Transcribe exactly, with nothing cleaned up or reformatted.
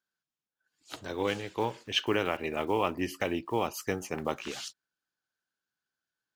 Dagoeneko eskuragarri dago aldizkariko azken zenbakia.